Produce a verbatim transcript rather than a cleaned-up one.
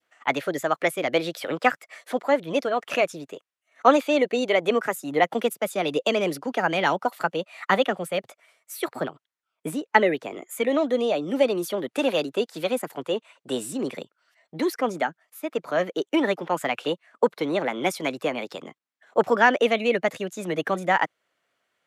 À défaut de savoir placer la Belgique sur une carte, font preuve d'une étonnante créativité. En effet, le pays de la démocratie, de la conquête spatiale et des M and M's goût caramel a encore frappé avec un concept surprenant. The American, c'est le nom donné à une nouvelle émission de télé-réalité qui verrait s'affronter des immigrés. douze candidats, sept épreuves et une récompense à la clé, obtenir la nationalité américaine. Au programme, évaluer le patriotisme des candidats à